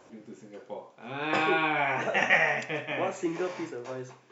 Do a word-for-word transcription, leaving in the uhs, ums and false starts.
bring to Singapore ah what single piece advice